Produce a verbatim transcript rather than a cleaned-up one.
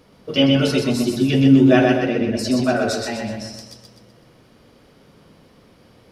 Los templos se constituyen un lugar de peregrinación para los jainas.